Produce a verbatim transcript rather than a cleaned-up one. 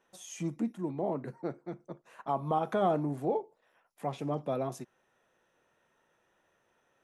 surpris tout le monde en marquant à nouveau. Franchement parlant, c'est